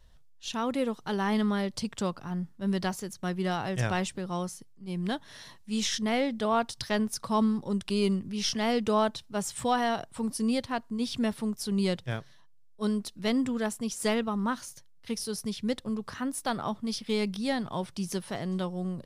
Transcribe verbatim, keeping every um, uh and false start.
Schau dir doch alleine mal TikTok an, wenn wir das jetzt mal wieder als ja. Beispiel rausnehmen, ne? Wie schnell dort Trends kommen und gehen, wie schnell dort, was vorher funktioniert hat, nicht mehr funktioniert. Ja. Und wenn du das nicht selber machst, kriegst du es nicht mit und du kannst dann auch nicht reagieren auf diese Veränderungen